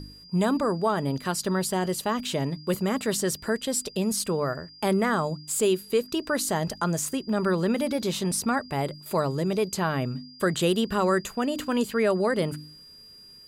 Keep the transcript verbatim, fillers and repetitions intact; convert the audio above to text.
Number one in customer satisfaction with mattresses purchased in-store. And now, save fifty percent on the Sleep Number limited edition smart bed for a limited time. For J D Power twenty twenty-three award-in